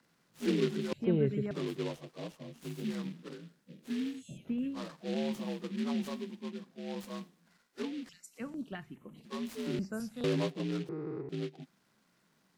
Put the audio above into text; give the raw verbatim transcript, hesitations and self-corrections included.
Siempre, siempre sí, sería... lo llevas a casa, siempre. Sí. A las cosas, o terminas usando tus propias cosas. Es un, es un clásico. Entonces, Entonces... además también...